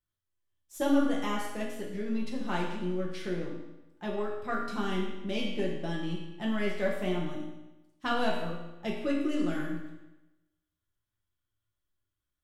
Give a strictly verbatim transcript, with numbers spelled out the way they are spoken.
Some of the aspects that drew me to hygiene were true. I worked part-time, made good money, and raised our family. However, I quickly learned